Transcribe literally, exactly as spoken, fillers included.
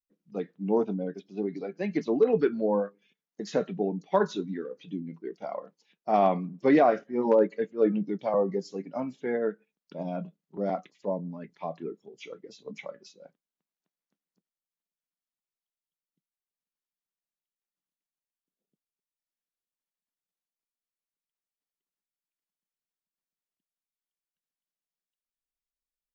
like North America specifically, because I think it's a little bit more acceptable in parts of Europe to do nuclear power. Um, but yeah, I feel like I feel like nuclear power gets like an unfair bad rap from like popular culture, I guess is what I'm trying to say.